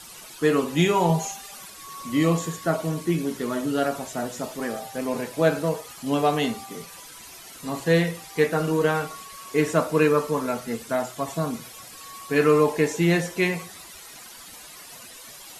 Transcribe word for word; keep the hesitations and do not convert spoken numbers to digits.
Pero Dios, Dios está contigo y te va a ayudar a pasar esa prueba. Te lo recuerdo nuevamente. No sé qué tan dura esa prueba por la que estás pasando. Pero lo que sí es que